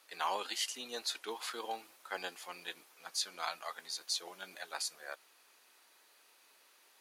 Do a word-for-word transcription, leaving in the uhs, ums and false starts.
Genaue Richtlinien zur Durchführung können von den nationalen Organisationen erlassen werden.